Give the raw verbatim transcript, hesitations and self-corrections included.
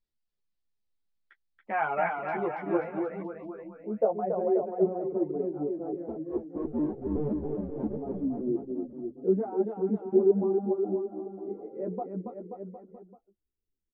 Caraca, que loucura, hein? Então, mas aí eu eu já acho que foi uma. É, é, é, é,